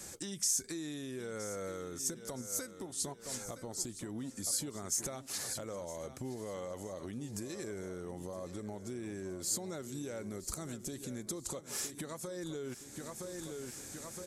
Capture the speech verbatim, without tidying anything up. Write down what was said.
X et euh, soixante-dix-sept pour cent a pensé que oui sur Insta. Alors, pour euh, avoir une idée, euh, on va demander son avis à notre invité qui n'est autre que Raphaël. Que Raphaël, que Raphaël